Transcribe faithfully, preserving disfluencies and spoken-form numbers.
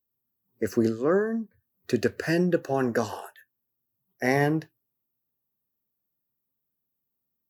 if we learn to depend upon God and